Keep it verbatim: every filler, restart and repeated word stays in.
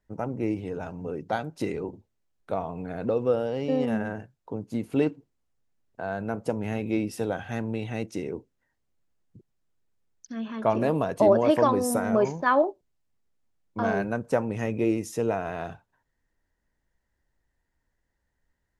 tám gi-ga-bai thì là mười tám triệu. Còn à, đối với Ừ. à, con G Flip à, năm trăm mười hai gi-ga-bai sẽ là hai mươi hai triệu. hai mươi hai Còn nếu triệu. mà chị Ủa mua thế iPhone con mười sáu sáu? mà Ừ. năm trăm mười hai gi-ga-bai sẽ là